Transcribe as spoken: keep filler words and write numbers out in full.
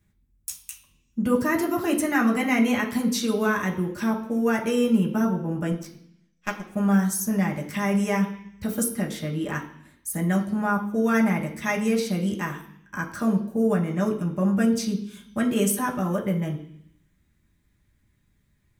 Doka ta bakwai tana magana ne akan cewa a doka kowa ɗaya ne babu bambanci, haka kuma suna da kariya ta fuskar shari'a, sannan kuma kowa na da kariyar shari'a a kan kowane nau'in bambanci wanda ya saɓa waɗannan